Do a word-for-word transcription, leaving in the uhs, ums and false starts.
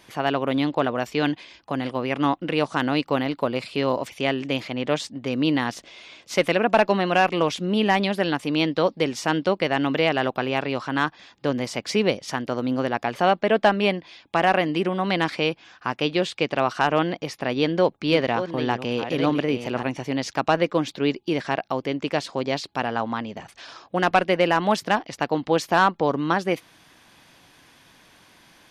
Zada Logroño, en colaboración con el Gobierno riojano y con el Colegio Oficial de Ingenieros de Minas. Se celebra para conmemorar los mil años del nacimiento del santo que da nombre a la localidad riojana donde se exhibe, Santo Domingo de la Calzada, pero también para rendir un homenaje a aquellos que trabajaron extrayendo piedra, con la que el hombre, dice la organización, es capaz de construir y dejar auténticas joyas para la humanidad. Una parte de la muestra está compuesta por más de